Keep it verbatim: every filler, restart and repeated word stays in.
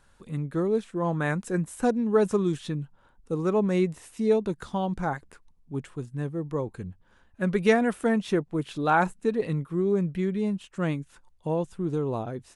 In girlish romance and sudden resolution, the little maid sealed a compact which was never broken, and began a friendship which lasted and grew in beauty and strength all through their lives.